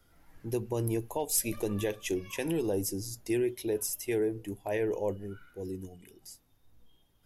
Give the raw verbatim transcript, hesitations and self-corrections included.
The Bunyakovsky conjecture generalizes Dirichlet's theorem to higher-order polynomials.